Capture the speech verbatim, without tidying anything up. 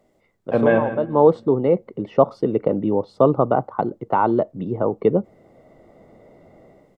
بس هم تمام. عقبال ما وصلوا هناك، الشخص اللي كان بيوصلها بقى اتحل- اتعلق بيها وكده.